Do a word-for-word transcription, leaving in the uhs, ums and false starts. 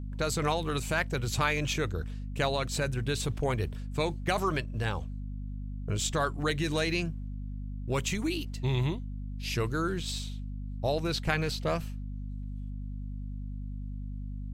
doesn't alter the fact that it's high in sugar. Kellogg said they're disappointed. Folks, government now going to start regulating what you eat. Mm-hmm. Sugars, all this kind of stuff.